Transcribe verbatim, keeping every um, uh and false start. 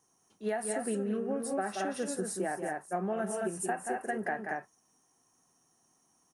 Hi ha sovint núvols baixos associats, però molt esquinçats i trencats.